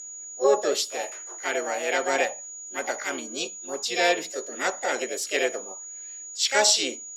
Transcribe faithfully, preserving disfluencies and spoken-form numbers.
王として彼は選ばれ、また神に用いられる人となったわけですけれども、しかし